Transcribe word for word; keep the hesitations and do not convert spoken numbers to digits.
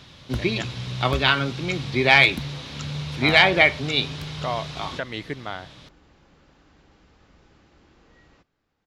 You see อวจารย์ means derive derive that me ก็จะมีขึ้นมา